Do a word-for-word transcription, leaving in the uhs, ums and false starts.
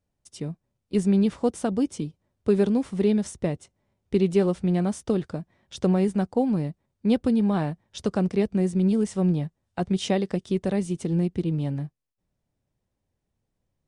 изменив ход событий, повернув время вспять, переделав меня настолько, что мои знакомые, не понимая, что конкретно изменилось во мне, отмечали какие-то разительные перемены.